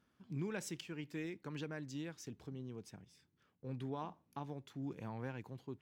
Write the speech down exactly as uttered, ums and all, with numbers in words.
Nous, la sécurité, comme j'aime à le dire, c'est le premier niveau de service. On doit, avant tout, et envers et contre